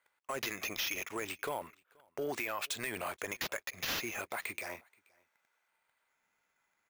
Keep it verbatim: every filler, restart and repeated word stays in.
I didn't think she had really gone. All the afternoon I've been expecting to see her back again.